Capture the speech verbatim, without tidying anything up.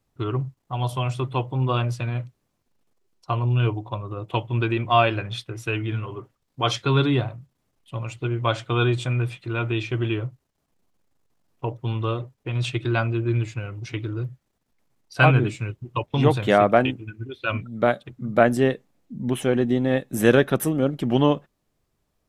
yapıyorum. Ama sonuçta toplum da hani seni tanımlıyor bu konuda. Toplum dediğim ailen işte, sevgilin olur. Başkaları yani. Sonuçta bir başkaları için de fikirler değişebiliyor. Toplumda beni şekillendirdiğini düşünüyorum bu şekilde. Sen ne Abi düşünüyorsun? Toplum mu yok seni ya ben şekillendiriyor, sen mi? ben bence bu söylediğine zerre katılmıyorum ki bunu